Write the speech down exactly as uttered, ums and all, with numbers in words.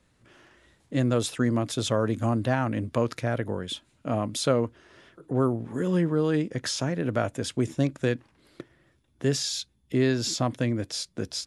in those three months has already gone down in both categories. Um, so we're really, really excited about this. We think that this is something that's that's